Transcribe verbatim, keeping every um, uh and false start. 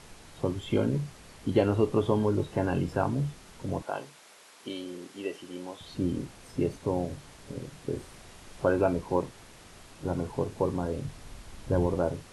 soluciones y ya nosotros somos los que analizamos como tal y, y decidimos si, si esto, eh, pues, cuál es la mejor, la mejor forma de, de abordar